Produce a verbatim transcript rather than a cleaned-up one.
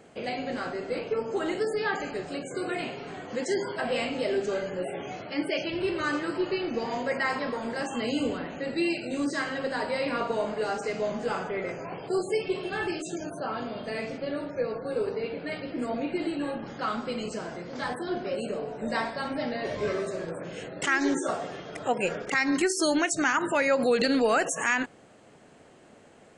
Headline बना देते हैं कि वो खोले तो सही आर्टिकल, क्लिक्स तो बढ़े, which is again yellow journalism. And secondly, मान लो कि कहीं बॉम्ब अटैक या बॉम्ब ब्लास्ट नहीं हुआ है, फिर भी न्यूज चैनल ने बता दिया यहाँ बॉम्ब ब्लास्ट है, बॉम्ब प्लांटेड है, तो उससे कितना देश को नुकसान होता है, कितने लोग फेयरफुल होते हैं, कितना इकोनॉमिकली लोग काम पे नहीं जाते, तो that's all very wrong, that comes under yellow journalism. Thanks. Okay, thank you so much, ma'am, for your golden words. And